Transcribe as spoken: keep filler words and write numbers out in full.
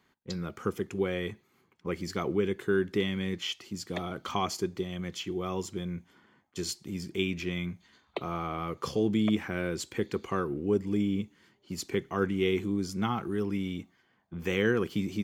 in the perfect way. Like he's got Whitaker damaged, he's got Costa damaged, Yoel's been just he's aging. Uh, Colby has picked apart Woodley. He's picked R D A, who is not really there. Like he he